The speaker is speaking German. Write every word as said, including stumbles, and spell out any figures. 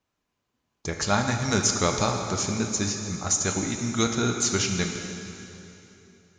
Der kleine Himmelskörper befindet sich im Asteroidengürtel zwischen dem